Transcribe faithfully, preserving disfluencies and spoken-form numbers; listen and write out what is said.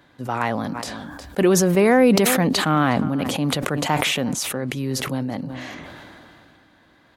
violent. But it was a very different time when it came to protections for abused women.